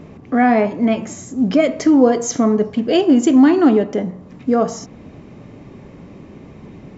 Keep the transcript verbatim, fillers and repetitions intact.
Right, next. Get two words from the people. Eh, is it mine or your turn? Yours.